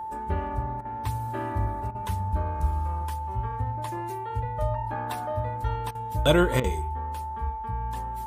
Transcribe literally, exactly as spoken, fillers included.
Letter A.